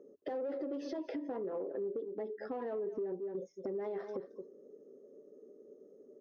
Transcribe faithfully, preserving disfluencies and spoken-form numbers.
Gawr dyfeisiau cyfannol yn feicio'r elyddion systemau allwch.